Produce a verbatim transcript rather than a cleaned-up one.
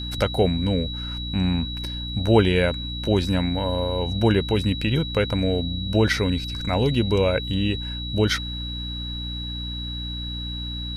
в таком, ну, более позднем, в более поздний период, поэтому больше у них технологий было и больше